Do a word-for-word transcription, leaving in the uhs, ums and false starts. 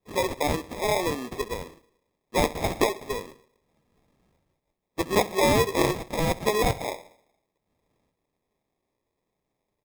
because I'm calling to them, not to help them. The Greek word is